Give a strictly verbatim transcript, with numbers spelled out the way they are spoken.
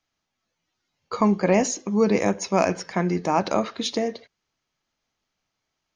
Kongress wurde er zwar als Kandidat aufgestellt.